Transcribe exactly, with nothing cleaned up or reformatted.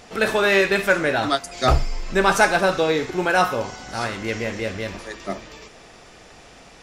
Complejo de, de enfermera. De machaca. De machaca, exacto, y plumerazo. Ay, bien, bien, bien, bien. Perfecto.